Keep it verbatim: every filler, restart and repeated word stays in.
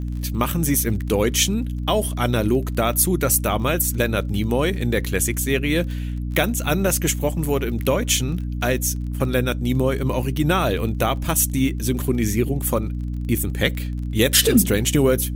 machen sie es im Deutschen auch analog dazu, dass damals Leonard Nimoy in der Classic-Serie ganz anders gesprochen wurde im Deutschen als von Leonard Nimoy im Original. Und da passt die Synchronisierung von Ethan Peck jetzt Stimmt. in Strange New Worlds